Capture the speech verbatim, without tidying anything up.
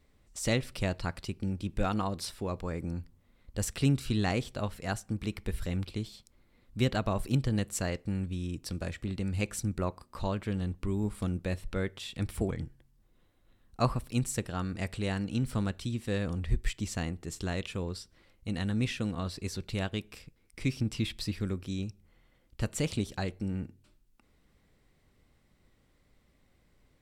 Self-Care-Taktiken, die Burnouts vorbeugen. Das klingt vielleicht auf ersten Blick befremdlich, wird aber auf Internetseiten wie zum Beispiel dem Hexenblog Cauldron and Brew von Beth Birch empfohlen. Auch auf Instagram erklären informative und hübsch designte Slideshows in einer Mischung aus Esoterik, Küchentischpsychologie, tatsächlich alten